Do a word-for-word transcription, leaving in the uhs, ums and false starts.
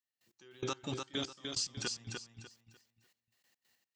Teoria da conspiração também.